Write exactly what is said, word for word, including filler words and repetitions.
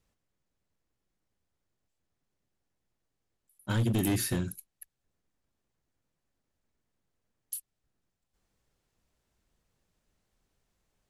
Ai, que delícia.